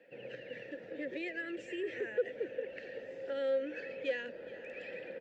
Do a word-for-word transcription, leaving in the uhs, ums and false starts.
Your Vietnam Sea hat. Um, yeah.